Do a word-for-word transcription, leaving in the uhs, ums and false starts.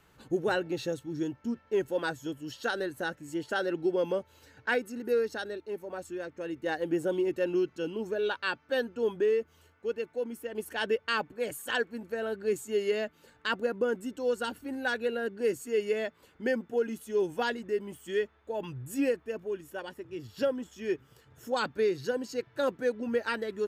Ou pral gen chance pour joindre toute information sur channel ça qui c'est channel Go Maman. Haïti Libéré channel information et actualité. Et mes amis internautes, nouvelle là à peine tombée. Côté commissaire Miskade après ça le fin faire l'engraisser hier, après bandito ça fin la l'engraisser hier, même policier validé monsieur comme directeur police parce que Jean monsieur frappé, Jean monsieur campé goumé anèg